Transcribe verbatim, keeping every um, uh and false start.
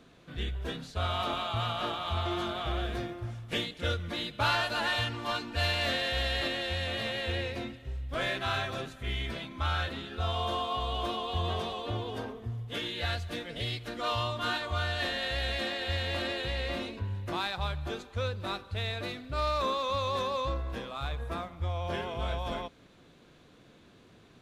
Deep inside, he took me by the hand one day when I was feeling mighty low. He asked if he could go my way. My heart just could not tell him no till I found God.